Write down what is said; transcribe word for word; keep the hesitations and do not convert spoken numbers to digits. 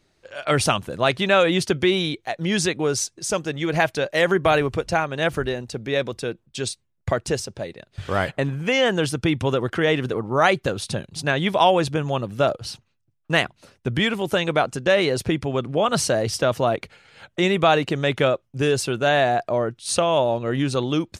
or something. Like, you know, it used to be music was something you would have to, everybody would put time and effort in to be able to just participate in. Right. And then there's the people that were creative that would write those tunes. Now, you've always been one of those. Now, the beautiful thing about today is people would want to say stuff like, anybody can make up this or that or song or use a loop